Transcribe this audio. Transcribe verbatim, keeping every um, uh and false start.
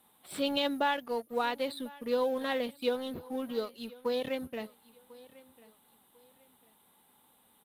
Sin embargo, Wade sufrió una lesión en julio y fue reemplazado.